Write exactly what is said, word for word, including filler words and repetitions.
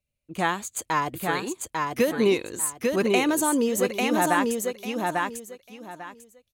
Casts ad free. Good news. Good with news. Amazon Music, with you Amazon have Music, you have access. You have access.